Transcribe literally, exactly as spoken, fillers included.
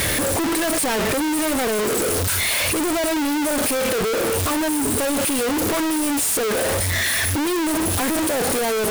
குற்றச்சாட்டு நிறைவடைந்தது. இதுவரை நீங்கள் கேட்டது அவன் வைத்தியம் பொன்னியின் செல்வன். மீண்டும் அடுத்த அத்தியாயத்தில்